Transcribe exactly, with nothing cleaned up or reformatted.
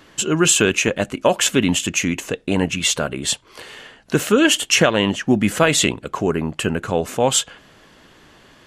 a researcher at the Oxford Institute for Energy Studies. The first challenge we'll be facing, according to Nicole Foss,